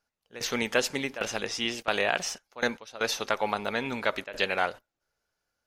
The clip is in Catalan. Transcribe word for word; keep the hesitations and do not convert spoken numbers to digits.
Les unitats militars a les Illes Balears foren posades sota comandament d'un capità general.